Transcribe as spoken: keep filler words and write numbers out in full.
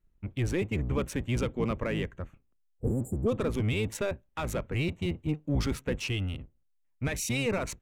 из этих двадцати законопроектов. Речь идет, разумеется, о запрете и ужесточении. На сей раз